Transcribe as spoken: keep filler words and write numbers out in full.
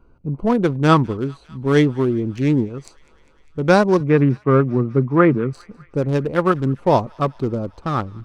In point of numbers, bravery, and genius, the Battle of Gettysburg was the greatest that had ever been fought up to that time.